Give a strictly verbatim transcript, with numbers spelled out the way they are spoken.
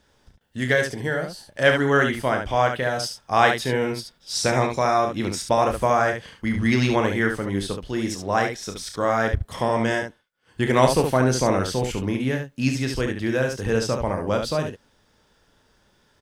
You guys can hear us everywhere you find podcasts, iTunes, SoundCloud, even Spotify. We really want to hear from you, so please like, subscribe, comment. You can also find us on our social media. Easiest way to do that is to hit us up on our website.